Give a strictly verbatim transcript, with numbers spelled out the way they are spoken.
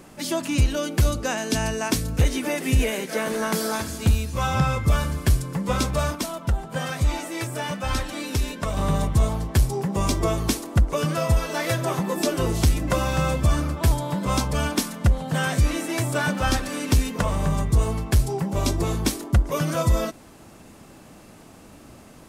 Shoki lonjo galala, keji baby e jalala. Si baba, baba, na easy sabali baba, baba. Follow la ye moko follow she baba, baba. Na easy sabali baba, baba. Follow.